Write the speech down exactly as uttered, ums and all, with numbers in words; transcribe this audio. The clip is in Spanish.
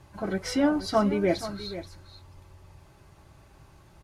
corrección son diversos.